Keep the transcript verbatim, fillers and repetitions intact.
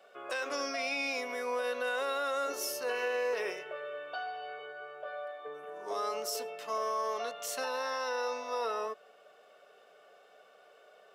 And believe me when I say, once upon a time